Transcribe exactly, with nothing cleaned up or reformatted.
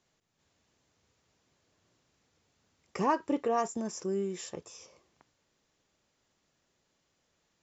как прекрасно слышать